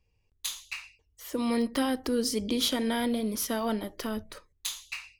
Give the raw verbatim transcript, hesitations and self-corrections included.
Thumuni tatu zidisha nane ni sawa na tatu.